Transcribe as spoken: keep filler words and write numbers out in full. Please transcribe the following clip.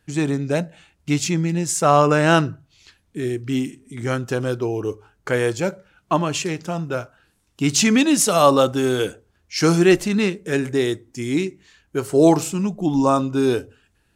üzerinden geçimini sağlayan e, bir yönteme doğru kayacak. Ama şeytan da geçimini sağladığı, şöhretini elde ettiği ve forsunu kullandığı